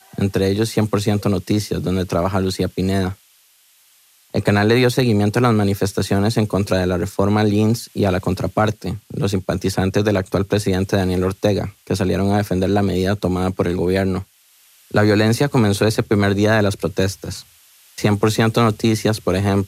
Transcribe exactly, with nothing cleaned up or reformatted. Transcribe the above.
entre ellos cien por ciento Noticias, donde trabaja Lucía Pineda. El canal le dio seguimiento a las manifestaciones en contra de la reforma Lins y a la contraparte, los simpatizantes del actual presidente Daniel Ortega, que salieron a defender la medida tomada por el gobierno. La violencia comenzó ese primer día de las protestas. cien por ciento Noticias, por ejemplo,